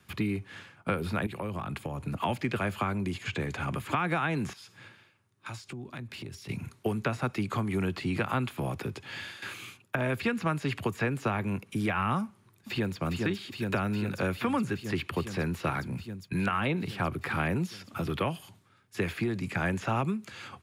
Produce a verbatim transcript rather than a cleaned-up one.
die, das sind eigentlich eure Antworten auf die drei Fragen, die ich gestellt habe. Frage eins. Hast du ein Piercing? Und das hat die Community geantwortet. Äh, vierundzwanzig Prozent sagen ja, vierundzwanzig, dann äh, fünfundsiebzig Prozent sagen nein, ich habe keins, also doch sehr viele, die keins haben.